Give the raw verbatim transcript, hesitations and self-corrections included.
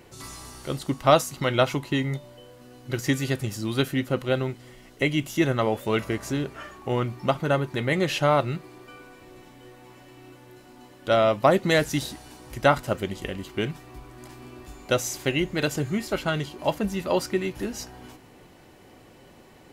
ganz gut passt. Ich meine, Lashoking interessiert sich jetzt nicht so sehr für die Verbrennung. Er geht hier dann aber auf Voltwechsel und macht mir damit eine Menge Schaden. Da weit mehr als ich gedacht habe, wenn ich ehrlich bin. Das verrät mir, dass er höchstwahrscheinlich offensiv ausgelegt ist.